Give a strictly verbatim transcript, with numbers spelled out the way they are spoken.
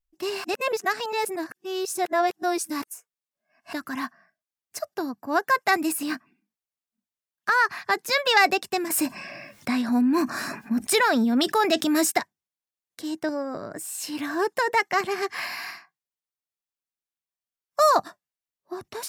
で、で、ネミスナヒンデーズのフィーシャダウェットイスターツ。だから、ちょっと怖かったんですよ。ああ、準備はできてます。台本も、もちろん読み込んできました。けど、素人だから。あ、私